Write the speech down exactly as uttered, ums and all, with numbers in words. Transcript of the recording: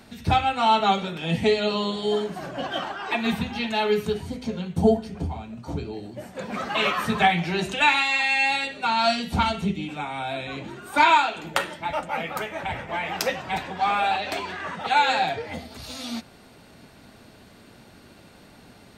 It's coming on over the hills, and the Legionaries are thicker than porcupine quills. It's a dangerous land, no time to delay. So, rip pack away, rip pack away, rip pack away, yeah.